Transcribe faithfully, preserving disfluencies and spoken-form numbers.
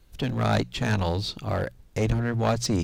Left and right channels are eight hundred watts each.